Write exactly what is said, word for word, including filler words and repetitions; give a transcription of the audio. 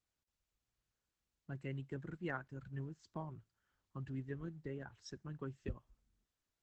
Mae gen i gyfrifiadur newydd sbon, ond dwi ddim yn deall sut mae'n gweithio.